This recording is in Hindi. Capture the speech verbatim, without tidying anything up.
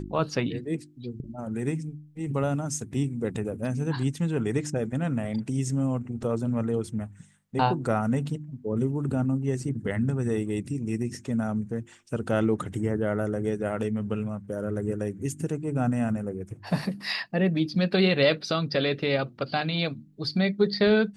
बहुत सही है। लिरिक्स जो है ना, लिरिक्स भी बड़ा ना सटीक बैठे जाते हैं ऐसे। जो बीच में जो लिरिक्स आए थे ना नाइन्टीज में और टू थाउजेंड वाले, उसमें देखो हाँ गाने की, बॉलीवुड गानों की ऐसी बैंड बजाई गई थी लिरिक्स के नाम पे। सरकार लो खटिया जाड़ा लगे, जाड़े में बलमा प्यारा लगे, लाइक इस तरह के गाने आने लगे थे। अरे बीच में तो ये रैप सॉन्ग चले थे, अब पता नहीं अब उसमें कुछ